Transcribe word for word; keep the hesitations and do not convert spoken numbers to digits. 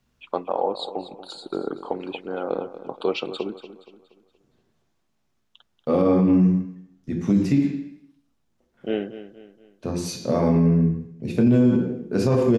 Ich wandere aus und äh, komme nicht mehr nach Deutschland zurück. Ähm, die Politik, Mhm. das, ähm, ich finde, es war früher